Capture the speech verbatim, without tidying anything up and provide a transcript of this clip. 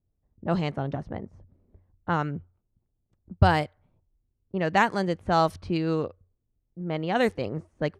no hands-on adjustments. Um, but, you know, that lends itself to many other things. Like,